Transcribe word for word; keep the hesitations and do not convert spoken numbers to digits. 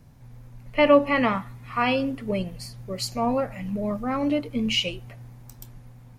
Pedal penna hind wings were smaller and more rounded in shape.